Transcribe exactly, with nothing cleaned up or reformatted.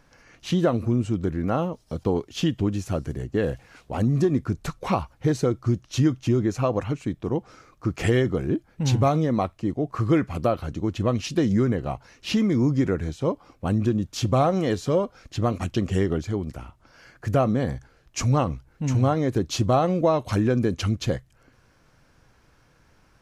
시장 군수들이나 또 시도지사들에게 완전히 그 특화해서 그 지역 지역의 사업을 할 수 있도록 그 계획을 음. 지방에 맡기고 그걸 받아가지고 지방시대위원회가 심의 의결을 해서 완전히 지방에서 지방발전 계획을 세운다. 그다음에 중앙, 음. 중앙에서 지방과 관련된 정책